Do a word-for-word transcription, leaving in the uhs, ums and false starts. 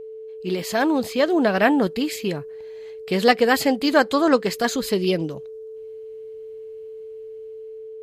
y les ha anunciado una gran noticia, que es la que da sentido a todo lo que está sucediendo.